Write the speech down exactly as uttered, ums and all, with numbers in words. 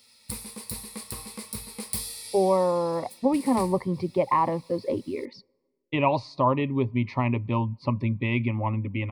Or what were you kind of looking to get out of those eight years? It all started with me trying to build something big and wanting to be an